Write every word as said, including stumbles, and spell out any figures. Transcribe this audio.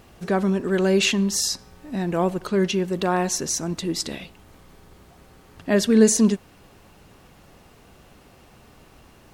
government relations and all the clergy of the diocese on Tuesday. As we listen to